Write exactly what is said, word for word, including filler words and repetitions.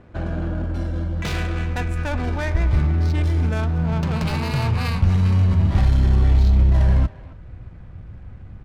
That's the way she loves.